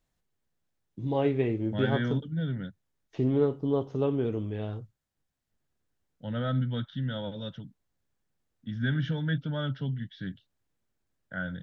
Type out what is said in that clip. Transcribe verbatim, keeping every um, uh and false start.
My Way mi? Bir My Way hatır olabilir mi? filmin adını hatırlamıyorum ya. Ona ben bir bakayım ya. Vallahi çok izlemiş olma ihtimalim çok yüksek. Yani